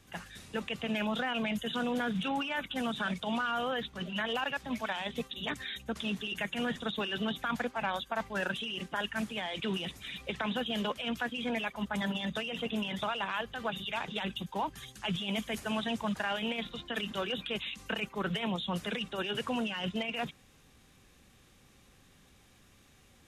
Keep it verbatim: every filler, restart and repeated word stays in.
Lo que tenemos realmente son unas lluvias que nos han tomado después de una larga temporada de sequía, lo que implica que nuestros suelos no están preparados para poder recibir tal cantidad de lluvias. Estamos haciendo énfasis en el acompañamiento y el seguimiento a la Alta Guajira y al Chocó. Allí en efecto hemos encontrado en estos territorios que, recordemos, son territorios de comunidades negras